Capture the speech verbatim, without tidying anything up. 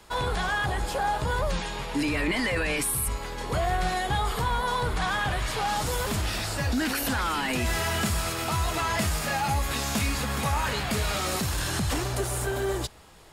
Leona Lewis. McFly.